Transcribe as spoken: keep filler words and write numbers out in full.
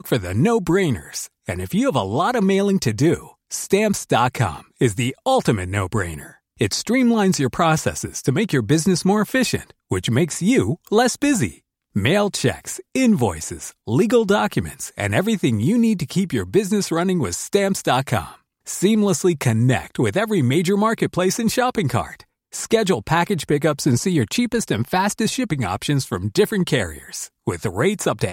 for the no-brainers. And if you have a lot of mailing to do, Stamps dot com is the ultimate no-brainer. It streamlines your processes to make your business more efficient, which makes you less busy. Mail checks, invoices, legal documents, and everything you need to keep your business running with Stamps dot com. Seamlessly connect with every major marketplace and shopping cart. Schedule package pickups and see your cheapest and fastest shipping options from different carriers, with rates up to